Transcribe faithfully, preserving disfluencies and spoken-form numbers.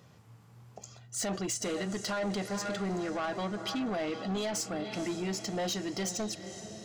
Simply stated, the time difference between the arrival of the P wave and the S wave can be used to measure the distance